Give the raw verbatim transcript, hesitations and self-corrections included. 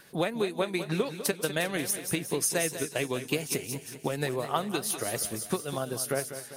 When we when we looked at the memories that people said that they were getting when they were under stress, we put them under stress,